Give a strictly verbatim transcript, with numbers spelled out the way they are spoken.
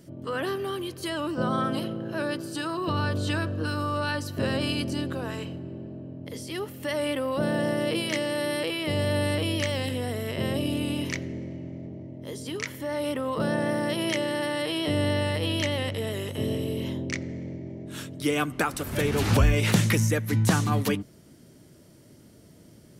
But I've known you too long, it hurts to watch your blue eyes fade to gray as you fade away, as you fade away. Yeah, I'm about to fade away, cause every time I wake